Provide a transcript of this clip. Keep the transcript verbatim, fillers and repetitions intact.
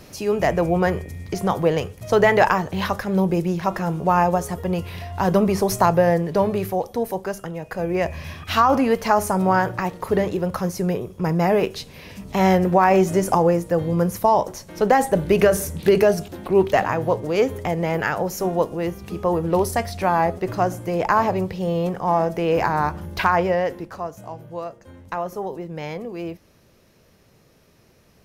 assume that the woman is not willing. So then they'll ask, hey, how come no baby? How come? Why? What's happening? Uh, don't be so stubborn. Don't be fo too focused on your career. How do you tell someone, I couldn't even consummate my marriage? And why is this always the woman's fault? So that's the biggest, biggest group that I work with. And then I also work with people with low sex drive because they are having pain or they are tired because of work. I also work with men with